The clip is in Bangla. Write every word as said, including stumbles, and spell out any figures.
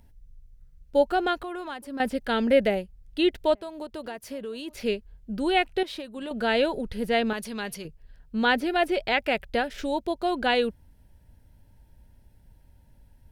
পোকামাকড়ও মাঝে মাঝে কামড়ে দেয়, কীটপতঙ্গ তো গাছে রয়েইছে, দু একটা সেগুলো গায়েও উঠে যায় মাঝে মাঝে, মাঝে মাঝে এক একটা শুঁয়োপোকাও গায়ে উঠে যায়।